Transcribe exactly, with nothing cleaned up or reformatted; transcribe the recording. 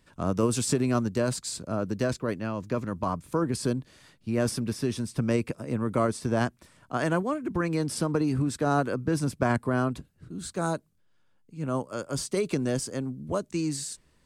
Uh, those are sitting on the desks, uh, the desk right now of Governor Bob Ferguson. He has some decisions to make in regards to that. Uh, and I wanted to bring in somebody who's got a business background, who's got, you know, a, a stake in this and what these